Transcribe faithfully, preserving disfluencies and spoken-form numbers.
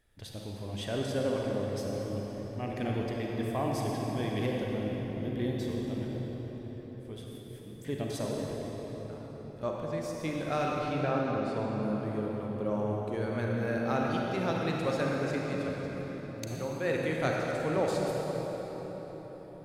Det snackar om från Chelsea hade varit bra istället. Man hade kunnat gå till, det fanns liksom möjligheter, men det blir inte så, utan får flytta till Saudi. Ja, precis, till Al-Hilal som bygger upp något bra, och, men Al-Ittihad hade väl inte varit sämre med sitt nytt. De verkar ju faktiskt få loss.